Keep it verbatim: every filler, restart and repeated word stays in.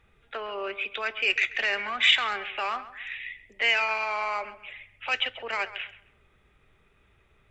situație extremă șansa de a face curat